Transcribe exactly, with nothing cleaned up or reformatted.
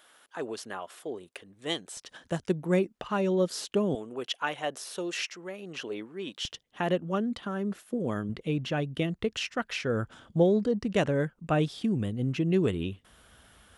I was now fully convinced that the great pile of stone which I had so strangely reached had at one time formed a gigantic structure molded together by human ingenuity.